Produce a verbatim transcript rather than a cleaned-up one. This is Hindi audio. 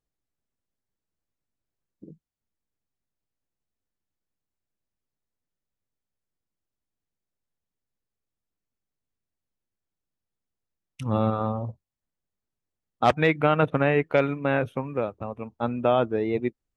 हाँ, आपने एक गाना सुना है, ये कल मैं सुन रहा था, मतलब अंदाज है ये भी,